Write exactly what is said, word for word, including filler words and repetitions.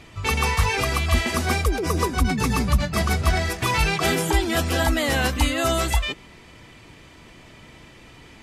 En sueño aclamé a Dios.